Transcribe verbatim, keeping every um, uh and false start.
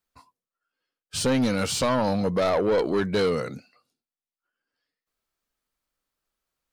singing a song about what we're doing.